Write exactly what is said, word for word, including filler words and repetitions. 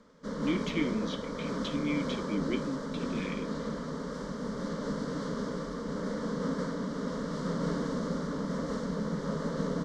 New tunes continue to be written today.